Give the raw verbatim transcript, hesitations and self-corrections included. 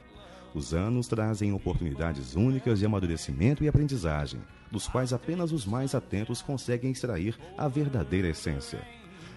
Os anos trazem oportunidades únicas de amadurecimento e aprendizagem, dos quais apenas os mais atentos conseguem extrair a verdadeira essência.